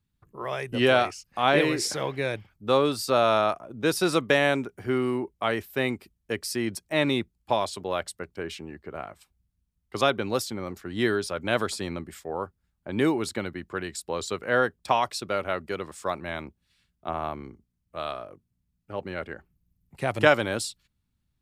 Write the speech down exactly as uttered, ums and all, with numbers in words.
Right the yeah, place. I, it was so good. Those. Uh, this is a band who I think exceeds any possible expectation you could have. Because I'd been listening to them for years. I'd never seen them before. I knew it was going to be pretty explosive. Eric talks about how good of a frontman. Um, uh, help me out here. Kevin. Kevin is.